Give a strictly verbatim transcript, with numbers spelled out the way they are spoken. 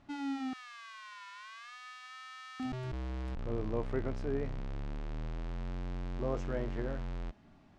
Go to low frequency, lowest range here.